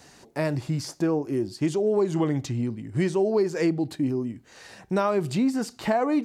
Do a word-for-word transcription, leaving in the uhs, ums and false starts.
And he still is. He's always willing to heal you. He's always able to heal you. Now, if Jesus carried